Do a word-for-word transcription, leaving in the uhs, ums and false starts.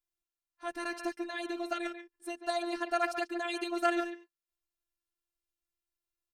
働きたくないでござる。絶対に働きたくないでござる。